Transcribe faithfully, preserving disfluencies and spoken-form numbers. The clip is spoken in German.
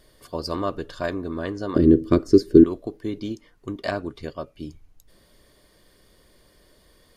Frau Sommer betreiben gemeinsam eine Praxis für Logopädie und Ergotherapie.